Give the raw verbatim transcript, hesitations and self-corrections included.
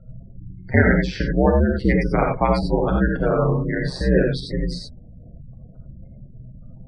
Parents should warn their kids about possible undertow near sieves.